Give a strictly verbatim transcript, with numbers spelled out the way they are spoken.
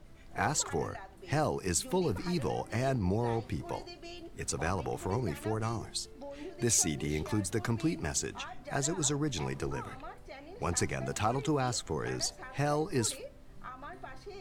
Ask for Hell is Full of Evil and Moral People. It's available for only four dollars. This C D includes the complete message as it was originally delivered. Once again, the title to ask for is Hell is